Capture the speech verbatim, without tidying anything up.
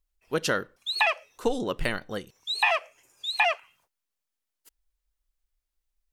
which are cool, apparently.